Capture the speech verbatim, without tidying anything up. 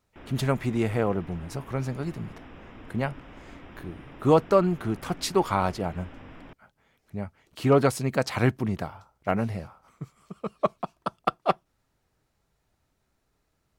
김철형 피디의 헤어를 보면서 그런 생각이 듭니다. 그냥 그, 그 어떤 그 터치도 가하지 않은 그냥 길어졌으니까 자를 뿐이다 라는 헤어.